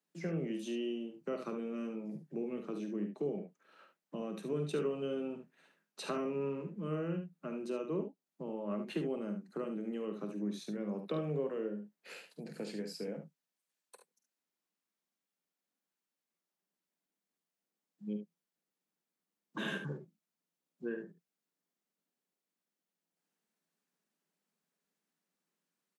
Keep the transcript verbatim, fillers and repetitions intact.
체중 유지가 가능한 몸을 가지고 있고, 어, 두 번째로는 잠을 안 자도 어, 안 피곤한 그런 능력을 가지고 있으면 어떤 거를 선택하시겠어요? 네. 네.